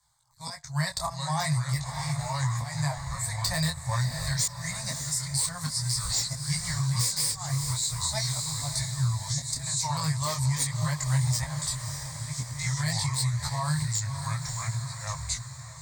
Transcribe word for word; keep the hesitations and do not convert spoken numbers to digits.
Like rent online and get find that perfect tenant. There's reading and listing services and get your lease signed. Like tenants really love using Rent Ready's app to rent using card.